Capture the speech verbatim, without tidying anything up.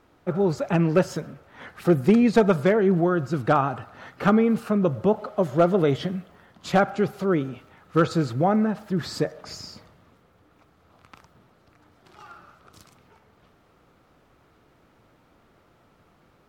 Bibles and listen, for these are the very words of God, coming from the book of Revelation, chapter three, verses one through six.